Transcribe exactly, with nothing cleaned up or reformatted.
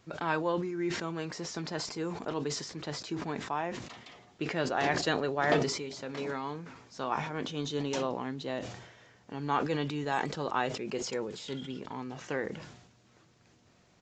But I will be refilming System Test two. It'll be System Test two point five because I accidentally wired the C H seventy wrong. So I haven't changed any of the alarms yet. And I'm not going to do that until the i three gets here, which should be on the third.